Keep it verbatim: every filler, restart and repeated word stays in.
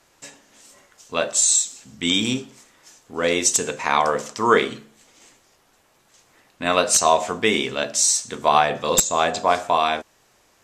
Let's b raised to the power of three. Now let's solve for b. Let's divide both sides by five.